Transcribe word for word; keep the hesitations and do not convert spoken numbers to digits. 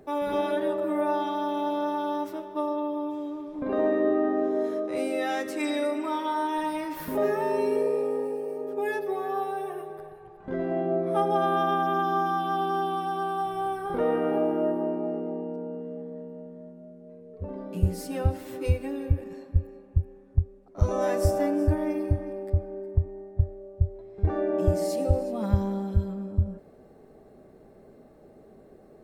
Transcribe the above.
Yet you my favorite work of art. Is your figure less than Greek? Is your